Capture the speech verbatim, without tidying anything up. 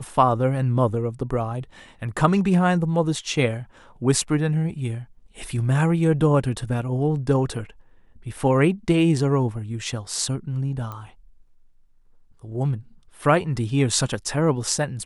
father and mother of the bride, and coming behind the mother's chair, whispered in her ear, "If you marry your daughter to that old dotard, before eight days are over you shall certainly die." The woman, frightened to hear such a terrible sentence